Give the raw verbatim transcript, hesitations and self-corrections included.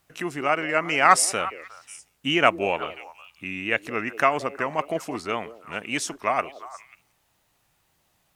que o Vilar ele ameaça ir à bola. E aquilo ali causa até uma confusão, né? Isso, claro,